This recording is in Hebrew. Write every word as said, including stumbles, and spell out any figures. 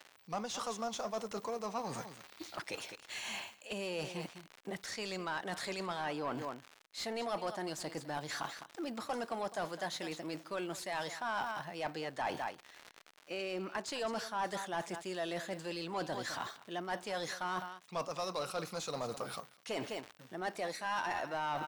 מה משך הזמן שעבדת על כל הדבר הזה? אוקיי. נתחיל עם הרעיון. שנים רבות אני עוסקת בעריכה. תמיד בכל מקומות העבודה שלי, תמיד כל נושא העריכה היה בידיי. עד שיום אחד החלטתי ללכת וללמוד עריכה. למדתי עריכה... זאת אומרת, עבדת בעריכה לפני שלמדת עריכה. כן, כן. למדתי עריכה